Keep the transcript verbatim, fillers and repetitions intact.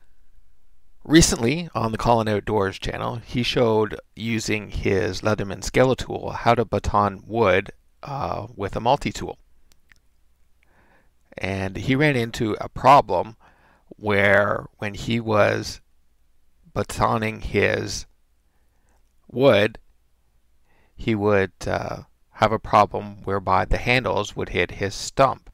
Recently, on the Colin Outdoors channel, he showed using his Leatherman Skele-Tool how to baton wood uh, with a multi-tool. And he ran into a problem where when he was batoning his wood, he would uh, have a problem whereby the handles would hit his stump.